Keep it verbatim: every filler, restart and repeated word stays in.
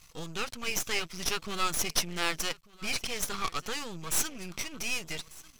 on dört Mayıs'ta yapılacak olan seçimlerde bir kez daha aday olması mümkün değildir.